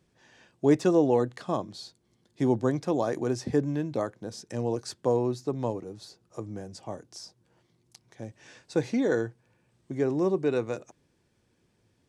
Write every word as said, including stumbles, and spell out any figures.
Wait till the Lord comes. He will bring to light what is hidden in darkness and will expose the motives of men's hearts. Okay, so here we get a little bit of a